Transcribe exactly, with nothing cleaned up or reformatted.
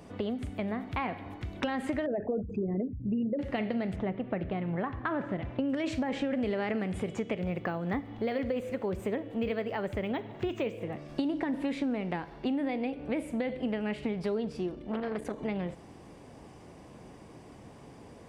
Teams എന്ന app. ക്ലാസുകൾ record ചെയ്യാനും വീണ്ടും കണ്ടു മനസ്സിലാക്കി പഠിക്കാനുമുള്ള അവസരം. ഇംഗ്ലീഷ് ഭാഷയുടെ നിലവാരം അനുസരിച്ച് തിരഞ്ഞെടുക്കാവുന്ന ലെവൽ ബേസ്ഡ് കോഴ്സുകൾ, നിരവധി അവസരങ്ങൾ, ടീച്ചേഴ്സുകൾ. ഇനി കൺഫ്യൂഷൻ വേണ്ട. ഇന്ന് തന്നെ വെസ്റ്റ്ബർഗ് ഇന്റർനാഷണൽ ജോയിൻ ചെയ്യൂ. നിങ്ങളുടെ സ്വപ്നങ്ങൾ